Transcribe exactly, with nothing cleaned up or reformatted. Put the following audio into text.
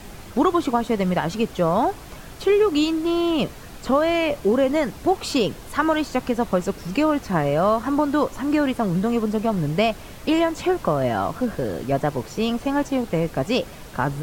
물어보시고 하셔야 됩니다. 아시겠죠? 칠육이이 님, 저의 올해는 복싱 삼월에 시작해서 벌써 구 개월 차예요. 한 번도 삼 개월 이상 운동해 본 적이 없는데 일 년 채울 거예요. 흐흐. 여자 복싱 생활체육대회까지 가즈